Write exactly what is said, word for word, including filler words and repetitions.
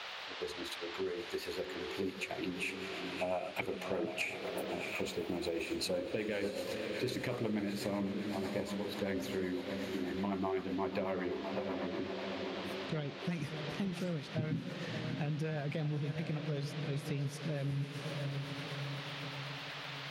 the business to agree this is a complete change uh, of approach uh, across the organisation. So there you go, just a couple of minutes on, on I guess, what's going through you know, my mind and my diary. Great, thanks, thanks very much, Darren. And uh, again, we'll be picking up those those themes. Um,